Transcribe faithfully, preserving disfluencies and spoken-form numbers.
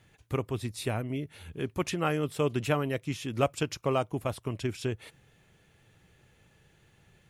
propozycjami, poczynając od działań jakichś dla przedszkolaków, a skończywszy